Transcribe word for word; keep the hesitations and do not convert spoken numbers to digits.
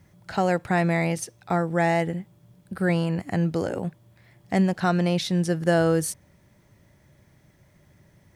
color primaries are red, green, and blue. And the combinations of those